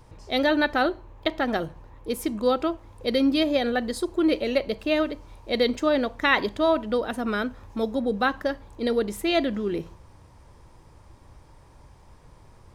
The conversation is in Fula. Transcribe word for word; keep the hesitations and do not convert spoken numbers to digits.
e ngal natal ƴettangal e sit goto eɗen jeehi hen ladde sukkunde e leɗɗe kewɗe eɗen coyno kaaƴe towde dow asaman mo gobu bakka ina wodi seedo duule